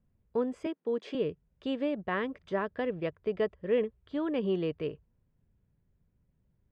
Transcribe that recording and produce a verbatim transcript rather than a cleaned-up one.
उनसे पूछिए कि वे बैंक जाकर व्यक्तिगत ऋण क्यों नहीं लेते।